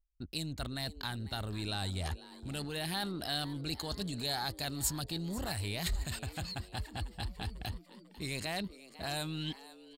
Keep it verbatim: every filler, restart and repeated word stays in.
internet antar wilayah. Mudah-mudahan um, beli kuota juga akan semakin murah ya. Iya kan? Um,